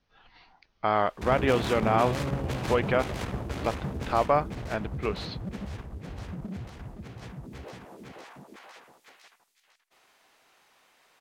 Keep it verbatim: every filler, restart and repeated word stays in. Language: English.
are Radio Jornal, Troika, Taba and Plus.